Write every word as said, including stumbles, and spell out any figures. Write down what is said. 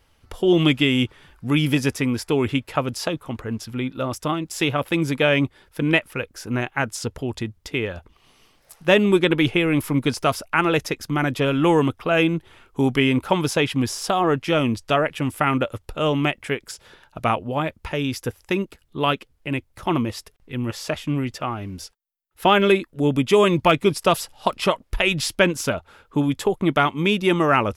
Paul McGee revisiting the story he covered so comprehensively last time to see how things are going for Netflix and their ad-supported tier. Then we're going to be hearing from Good Stuff's analytics manager Laura McLean, who will be in conversation with Sarah Jones, director and founder of Pearl Metrics, about why it pays to think like an economist in recessionary times. Finally, we'll be joined by Good Stuff's hotshot Paige Spencer, who will be talking about media morality